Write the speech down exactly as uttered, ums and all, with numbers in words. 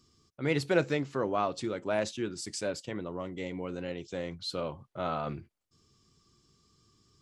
I mean, it's been a thing for a while too. Like last year, the success came in the run game more than anything. So, um,